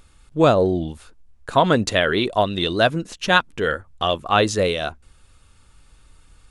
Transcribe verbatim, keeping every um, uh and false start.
twelve. Commentary on the eleventh chapter of Isaiah.